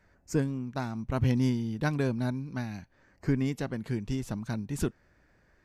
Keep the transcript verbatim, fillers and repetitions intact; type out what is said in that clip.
ซึ่งตามประเพณีดั้งเดิมนั้นมาคืนนี้จะเป็นคืนที่สำคัญที่สุด